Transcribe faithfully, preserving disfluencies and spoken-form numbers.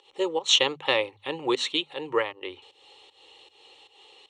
There was champagne and whiskey and brandy.